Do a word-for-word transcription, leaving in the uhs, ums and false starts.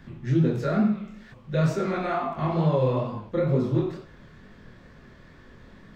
județean. De asemenea, am prevăzut